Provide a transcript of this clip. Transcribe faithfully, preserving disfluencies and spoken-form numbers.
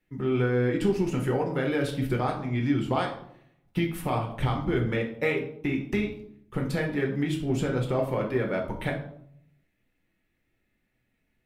I to tusind og fjorten valgte jeg at skifte retning i livets vej. Gik fra kampe med A D D, kontanthjælp, misbrug, salg af stoffer og det at være på kant.